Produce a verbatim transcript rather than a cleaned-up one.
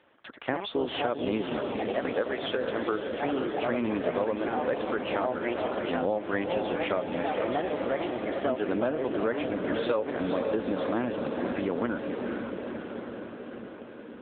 Capsule Shop Nation, every, every September, training and development of expert shoppers in all branches of Shop Nation. Under the medical direction of yourself and what business management would be a winner.